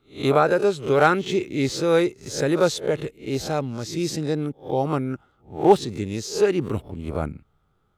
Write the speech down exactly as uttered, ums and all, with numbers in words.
عبادتس دوران چھِ عیسٲئی صلیبس پٮ۪ٹھ عیسیٰ مسیح سٕنٛدٮ۪ن قومن بوسہٕ دِنہِ سٲری برٛونٛہہ کُن یِوان۔